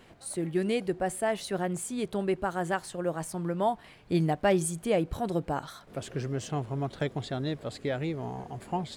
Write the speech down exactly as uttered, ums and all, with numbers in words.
Ce Lyonnais de passage sur Annecy est tombé par hasard sur le rassemblement et il n'a pas hésité à y prendre part. Parce que je me sens vraiment très concerné par ce qui arrive en, en France.